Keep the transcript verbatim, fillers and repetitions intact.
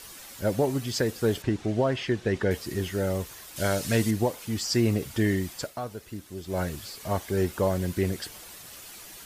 Uh, what would you say to those people? Why should they go to Israel? Uh, maybe what you've seen it do to other people's lives after they've gone and been exposed?